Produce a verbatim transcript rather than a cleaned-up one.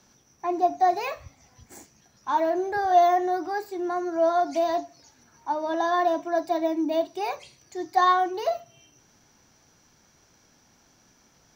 అని చెప్తుంది. ఆ రెండు ఏనుగు సింహం రో బేట్ ఆ ఒలగాడు ఎప్పుడు వచ్చాడని బేట్కి చూస్తూ ఉండి